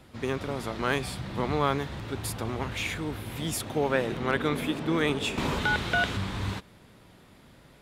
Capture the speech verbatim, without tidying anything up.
Bem atrasado, mas vamos lá, né? Putz, tá mó chuvisco, velho. Tomara que eu não fique doente.